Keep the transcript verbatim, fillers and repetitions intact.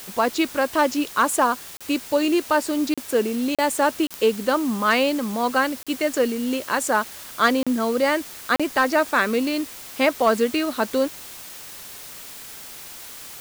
घेवपाची प्रथा जी आसा ती पयलीं पासून जी चलिल्ली आसा ती एकदम मायेन मोगान कितें चलिल्ली आसा आनी न्हवऱ्यान आनी ताज्या फॅमिलीन हें पॉझिटीव हातून